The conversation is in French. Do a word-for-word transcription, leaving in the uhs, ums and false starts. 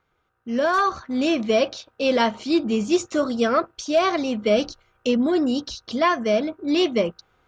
Laure Lévesque est la fille des historiens Pierre Lévesque et Monique Clavel Lévesque.